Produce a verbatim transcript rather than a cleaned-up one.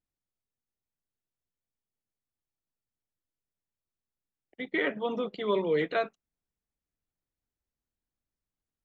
Cricket বন্ধু কি বলবো এটা।